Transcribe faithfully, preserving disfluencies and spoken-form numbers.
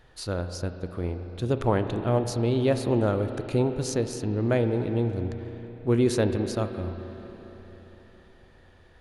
Sir, said the Queen, to the point, and answer me yes or no. If the king persists in remaining in England, will you send him succor?